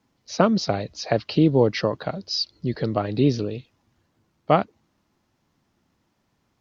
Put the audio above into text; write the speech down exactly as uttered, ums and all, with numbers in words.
Some sites have keyboard shortcuts you can bind easily, but